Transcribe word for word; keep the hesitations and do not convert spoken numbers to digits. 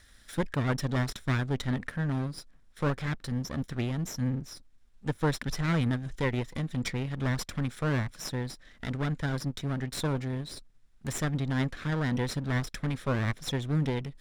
Foot Guards had lost five lieutenant colonels, four captains, and three ensigns. The first Battalion of the thirtieth Infantry had lost twenty-four officers and one thousand two hundred soldiers. The seventy-ninth Highlanders had lost twenty-four officers wounded,